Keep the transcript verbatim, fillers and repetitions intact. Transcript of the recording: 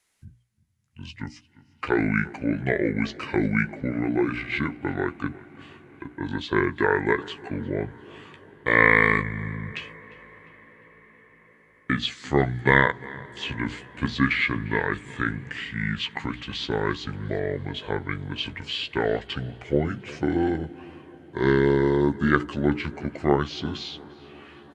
It's just co-equal, not always co-equal relationship, but like a, as I say, a dialectical one. And it's from that sort of position that I think he's criticising Malm as having the sort of starting point for uh, the ecological crisis.